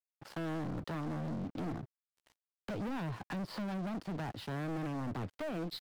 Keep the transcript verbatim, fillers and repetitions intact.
and Madonna, and, you know. But yeah, and so I went to that show, and then I went backstage,